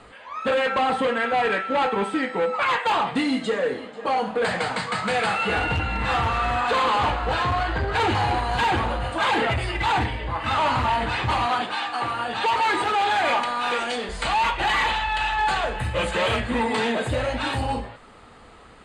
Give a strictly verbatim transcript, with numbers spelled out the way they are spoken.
Tres vasos en el aire, cuatro, cinco, ¡mata! D J, Pamplena, Merakia. ¿Cómo dice la letra? Es que eran crew, es que eran crew.